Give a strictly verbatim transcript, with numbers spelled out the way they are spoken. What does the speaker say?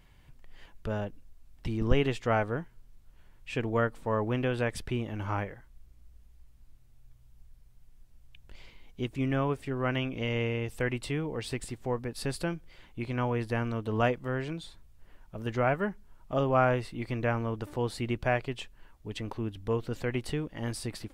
but the latest driver should work for Windows X P and higher. If you know if you're running a thirty-two or sixty-four bit system, you can always download the light versions of the driver. Otherwise, you can download the full C D package, which includes both the thirty-two and sixty-four.